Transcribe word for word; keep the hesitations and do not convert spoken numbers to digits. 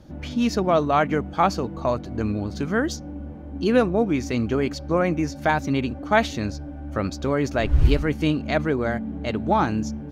piece of a larger puzzle called the multiverse? Even movies enjoy exploring these fascinating questions, from stories like Everything Everywhere at Once